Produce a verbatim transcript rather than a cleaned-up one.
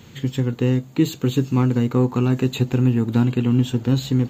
चर्चा करते हैं। किस प्रसिद्ध मांड गायिका को कला के क्षेत्र में योगदान के लिए उन्नीस सौ बयासी में